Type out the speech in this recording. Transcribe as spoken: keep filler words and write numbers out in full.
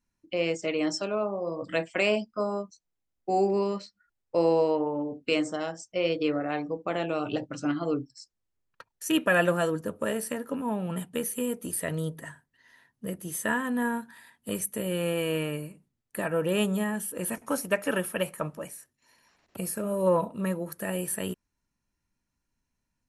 Eh, ¿serían solo refrescos, jugos o piensas eh, llevar algo para lo- las personas adultas? Sí, para los adultos puede ser como una especie de tisanita, de tisana, este, caroreñas, esas cositas que refrescan, pues. Eso me gusta esa idea.